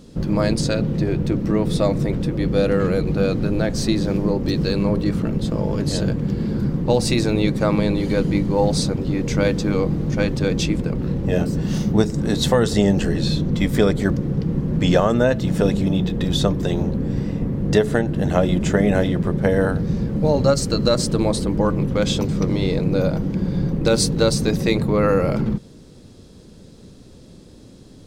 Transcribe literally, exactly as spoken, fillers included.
The mindset to, to prove something, to be better, and uh, the next season will be the no different. So it's yeah. uh, all season you come in, you get big goals, and you try to try to achieve them. Yeah. With as far as the injuries, do you feel like you're beyond that? Do you feel like you need to do something different in how you train, how you prepare? Well, that's the that's the most important question for me, and uh, that's that's the thing where. Uh,